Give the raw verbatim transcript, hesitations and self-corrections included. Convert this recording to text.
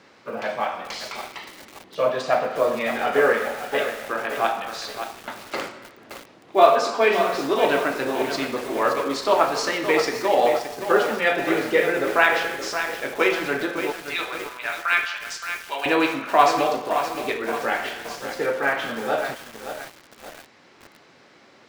for the hypotenuse. So I'll just have to plug in a variable for hypotenuse. Well, this equation looks a little different than what we've seen before, but we still have the same basic goal. The first thing we have to do is get rid of the fractions. Equations are difficult to deal with when we have fractions. Well, we know we can cross multiply to get rid of fractions. Let's get a fraction on the left hand.